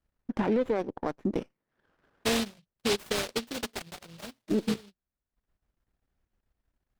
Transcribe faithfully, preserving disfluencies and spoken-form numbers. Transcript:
다 알려줘야 될 것 같은데. 네, 글쎄 일주일밖에 안 남았네. 음.